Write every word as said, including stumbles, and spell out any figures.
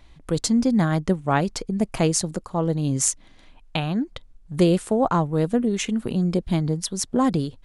Britain denied the right in the case of the colonies, and therefore our revolution for independence was bloody.